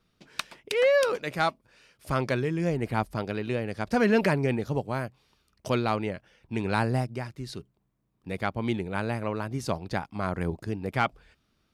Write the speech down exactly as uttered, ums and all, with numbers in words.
อิ้วนะครับฟังกันเรื่อยๆนะครับฟังกันเรื่อยๆนะครับถ้าเป็นเรื่องการเงินเนี่ยเขาบอกว่าคนเราเนี่ยหนึ่งล้านแรกยากที่สุดนะครับเพราะมีหนึ่งล้านแรกแล้วล้านที่สองจะมาเร็วขึ้นนะครับ